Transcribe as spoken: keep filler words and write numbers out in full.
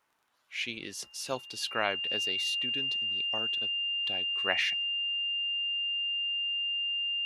She is self-described as a student in the art of digression.